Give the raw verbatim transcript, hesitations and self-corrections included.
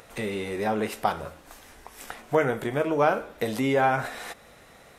eh, de habla hispana. Bueno, en primer lugar, el día